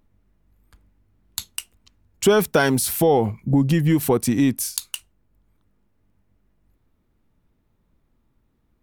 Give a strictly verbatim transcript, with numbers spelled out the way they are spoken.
twelve times four go give you forty-eight.